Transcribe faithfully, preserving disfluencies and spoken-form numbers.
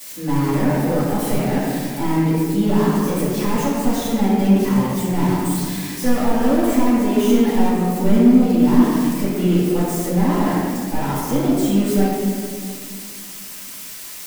matter or affair, and Gila is a casual question ending added to nouns. So a little translation of buen dia could be what's the matter, but often it's used like